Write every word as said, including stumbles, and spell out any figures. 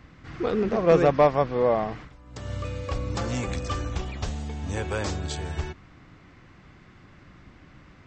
No, dobra tak zabawa była. Nigdy nie będzie